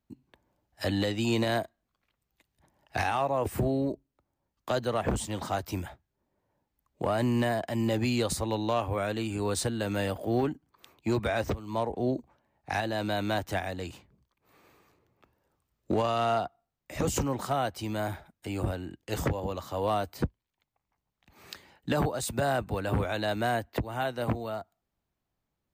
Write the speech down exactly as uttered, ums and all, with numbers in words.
الذين عرفوا قدر حسن الخاتمة، وأن النبي صلى الله عليه وسلم يقول: يبعث المرء على ما مات عليه. وحسن الخاتمة أيها الإخوة والأخوات له أسباب وله علامات، وهذا هو